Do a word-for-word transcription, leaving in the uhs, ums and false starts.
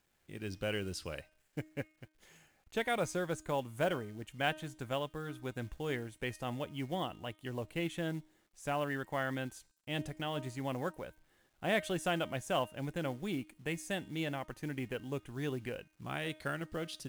it is better this way. Check out a service called Vettery, which matches developers with employers based on what you want, like your location, salary requirements, and technologies you want to work with. I actually signed up myself, and within a week, they sent me an opportunity that looked really good. My current approach to